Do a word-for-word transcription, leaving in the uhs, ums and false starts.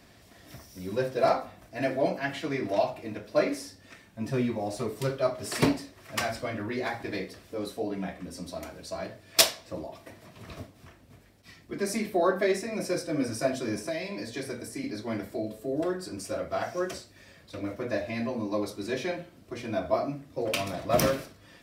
And you lift it up, and it won't actually lock into place until you've also flipped up the seat, and that's going to reactivate those folding mechanisms on either side to lock. With the seat forward facing, the system is essentially the same. It's just that the seat is going to fold forwards instead of backwards. So I'm going to put that handle in the lowest position, push in that button, pull on that lever,